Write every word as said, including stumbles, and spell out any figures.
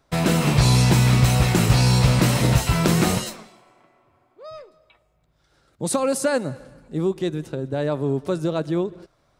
Bonsoir le Sun, et vous qui êtes derrière vos postes de radio.